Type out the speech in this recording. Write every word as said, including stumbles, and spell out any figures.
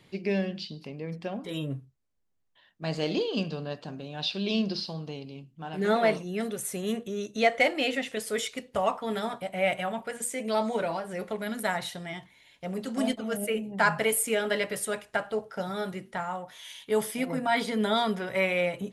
gigante, entendeu? Então, Sim. mas é lindo, né, também. Eu acho lindo o som dele, Não, é maravilhoso. lindo, sim. E, e até mesmo as pessoas que tocam, não, é, é é uma coisa assim glamourosa, eu pelo menos acho, né? É muito bonito você estar É, apreciando ali a pessoa que está tocando e tal. Eu fico é. imaginando, é,